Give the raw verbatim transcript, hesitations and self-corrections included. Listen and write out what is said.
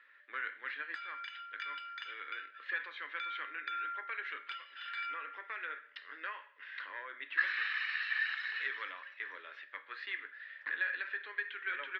Moi, moi je n'arrive pas, d'accord euh, Fais attention, fais attention, ne, ne, ne prends pas le choc. Non, ne prends pas le... Non, oh, mais tu vas... Et voilà, et voilà, c'est pas possible. Elle a, elle a fait tomber tout le... Alors, tout le...